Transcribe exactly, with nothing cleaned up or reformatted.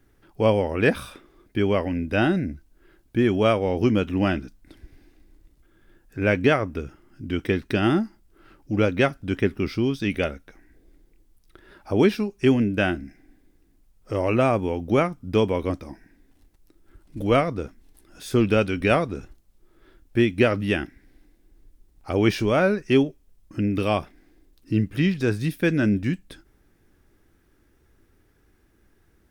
war ur lec'h, pe war un dan, pe war ur rumad loendet. La garde de quelqu'un ou la garde de quelque chose e galak. A wecho e un dan. Ur labor gward d'ober gantañ. Gward, soldat de garde, pe gardien. A wecho all eo un dra. Implij da zifen an dut